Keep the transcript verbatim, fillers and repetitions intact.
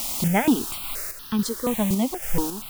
tonight and to go to Liverpool